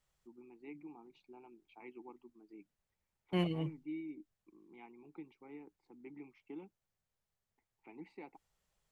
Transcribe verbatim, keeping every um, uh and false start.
بمزاجي وما اعملش اللي انا مش عايزه برضه بمزاجي. امم. ففاهم دي يعني ممكن شويه تسبب لي مشكله. فنفسي